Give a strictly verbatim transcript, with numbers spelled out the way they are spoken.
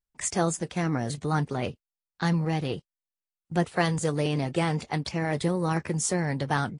X tells the cameras bluntly. I'm ready. But friends Elena Gant and Tara Joel are concerned about